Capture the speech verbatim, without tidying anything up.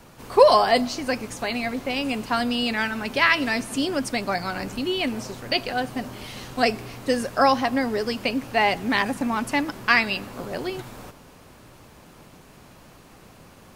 cool. And she's like explaining everything and telling me, you know, and I'm like, yeah, you know, I've seen what's been going on on T V and this is ridiculous. And like, does Earl Hebner really think that Madison wants him? I mean, really?